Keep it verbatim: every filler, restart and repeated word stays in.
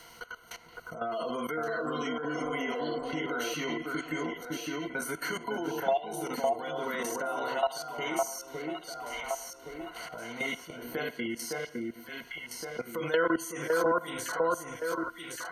uh, of a very early wheel paper shield cuckoo. As the cuckoo evolves in a railway-style house case uh, in the eighteen fifties, and from there we see the carvings, carvings, carvings.